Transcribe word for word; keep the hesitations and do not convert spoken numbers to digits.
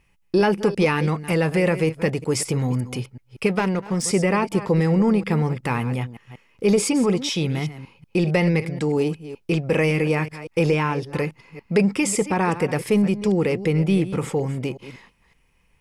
L'altopiano è la vera vetta di questi monti, che vanno considerati come un'unica montagna, e le singole cime, il Ben Macdui, il Breriach e le altre, benché separate da fenditure e pendii profondi,